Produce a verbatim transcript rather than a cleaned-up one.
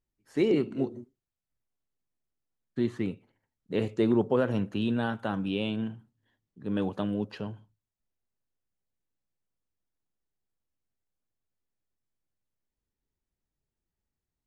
Sí, mu- sí, sí. Este grupo de Argentina también, que me gustan mucho.